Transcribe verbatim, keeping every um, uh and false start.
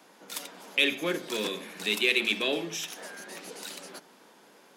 El cuerpo de Jeremy Bowles